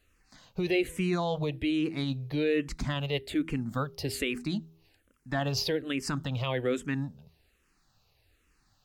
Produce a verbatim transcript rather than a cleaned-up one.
who they feel would be a good candidate to convert to safety. That is certainly something Howie Roseman